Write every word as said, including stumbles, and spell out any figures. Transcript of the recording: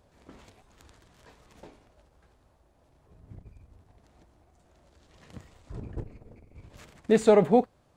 This sort of hook